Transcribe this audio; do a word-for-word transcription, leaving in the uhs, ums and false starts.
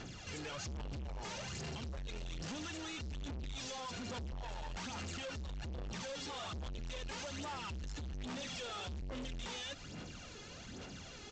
And now I'm willingly, willingly belong to the ball. Cop kill, kill love, dead or alive. Nigga from Indiana.